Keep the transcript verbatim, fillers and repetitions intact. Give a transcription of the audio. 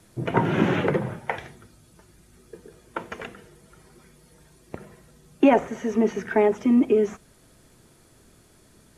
Yes, this is Missus Cranston. Is...